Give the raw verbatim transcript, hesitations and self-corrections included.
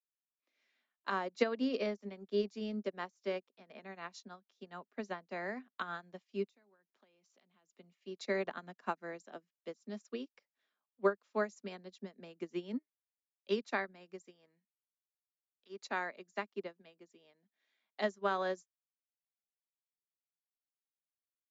Uh, Jody is an engaging domestic and international keynote presenter on the future workplace and has been featured on the covers of Business Week, Workforce Management Magazine, H R Magazine, H R Executive Magazine, as well as